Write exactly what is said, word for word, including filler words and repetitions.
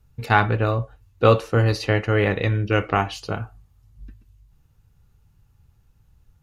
capital built for his territory at Indraprastha.